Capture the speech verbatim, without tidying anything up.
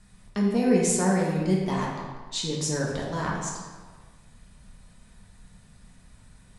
"I'm very sorry you did that," she observed at last.